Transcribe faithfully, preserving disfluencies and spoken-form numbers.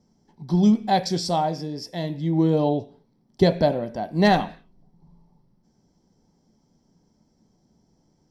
glute exercises, and you will get better at that. Now,